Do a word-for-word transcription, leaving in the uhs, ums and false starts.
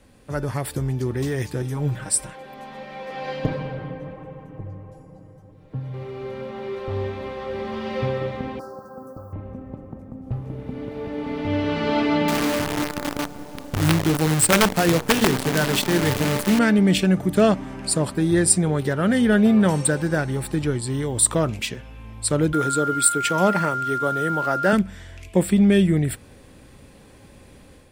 نود و هفتمین دوره اهدایی اون هستن. دومین سال پیاپیه که در رشته بهترین فیلم انیمیشن کوتاه ساخته سینماگران ایرانی نامزد دریافت جایزه اسکار میشه. سال دو هزار و بیست و چهار هم یگانه مقدم با فیلم یونیف